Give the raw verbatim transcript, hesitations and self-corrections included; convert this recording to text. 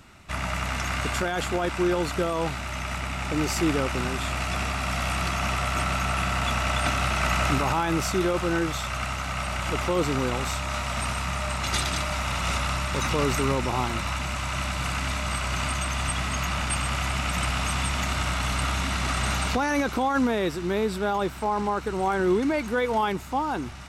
The trash wipe wheels go from the seat openers. And behind the seat openers, the closing wheels that close the row behind. Planning a corn maze at Maze Valley Farm Market Winery. We make great wine fun.